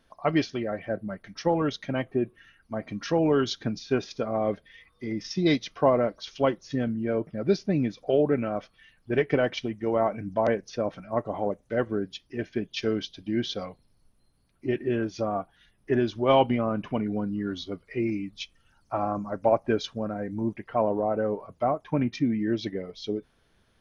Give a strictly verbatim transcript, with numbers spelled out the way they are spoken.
obviously I had my controllers connected. My controllers consist of a C H Products Flight Sim yoke. Now this thing is old enough that it could actually go out and buy itself an alcoholic beverage if it chose to do so. It is, uh, it is well beyond twenty-one years of age. Um, I bought this when I moved to Colorado about twenty-two years ago, so it